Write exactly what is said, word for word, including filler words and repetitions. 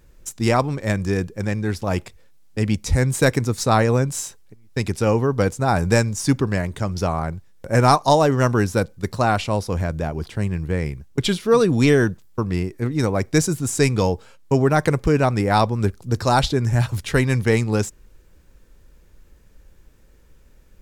The album ended, and then there's like maybe ten seconds of silence. You think it's over, but it's not. And then Superman comes on. And I, all I remember is that The Clash also had that with Train in Vain, which is really weird for me. You know, like this is the single, but we're not going to put it on the album. The, the Clash didn't have Train in Vain list.